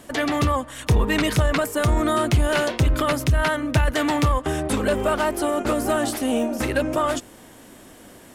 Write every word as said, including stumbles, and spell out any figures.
بعدمونو خوبی میخوایم واسه اونا که میخواستن بعدمونو تو رفاقت رو گذاشتیم زیر پاش